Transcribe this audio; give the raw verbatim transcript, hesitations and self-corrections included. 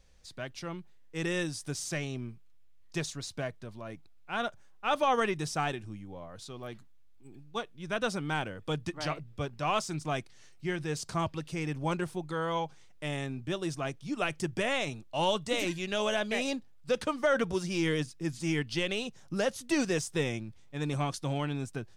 spectrum, it is the same disrespect of like, I don't, I've already decided who you are, so like, what that doesn't matter. But right. jo- but Dawson's like, you're this complicated, wonderful girl, and Billy's like, you like to bang all day. You know what I mean? Right. The convertible's here is is here, Jenny. Let's do this thing. And then he honks the horn, and it's the